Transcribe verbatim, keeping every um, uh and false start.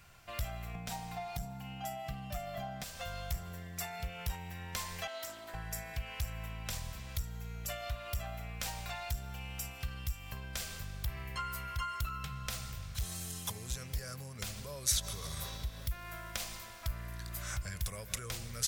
Così andiamo nel bosco, è proprio una